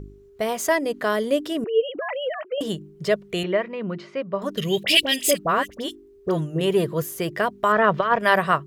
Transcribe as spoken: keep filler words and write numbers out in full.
पैसा निकालने की मेरी बारी आते ही जब टेलर ने मुझसे बहुत रूखेपन से बात की तो मेरे गुस्से का पारावार न रहा।